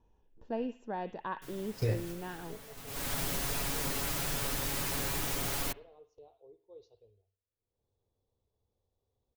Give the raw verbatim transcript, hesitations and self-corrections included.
Place red at E three sí. now.